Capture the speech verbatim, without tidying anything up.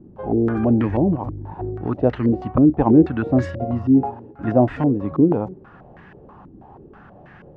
au mois de novembre au théâtre municipal permettent de sensibiliser les enfants des écoles